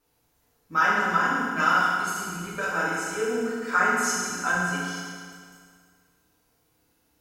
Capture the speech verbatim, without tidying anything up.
Meiner Meinung nach ist die Liberalisierung kein Ziel an sich.